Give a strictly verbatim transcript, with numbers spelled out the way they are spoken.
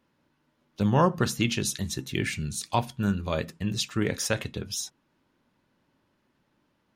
The more prestigious institutions often invite industry executives.